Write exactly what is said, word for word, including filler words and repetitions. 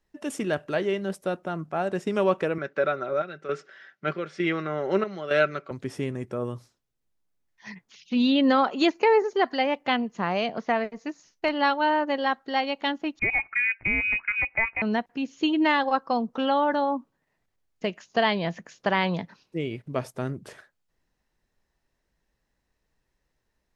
Si la playa ahí no está tan padre, sí me voy a querer meter a nadar, entonces mejor sí uno, uno moderno con piscina y todo. Sí, no, y es que a veces la playa cansa, ¿eh? O sea, a veces el agua de la playa cansa y una piscina, agua con cloro, se extraña, se extraña. Sí, bastante.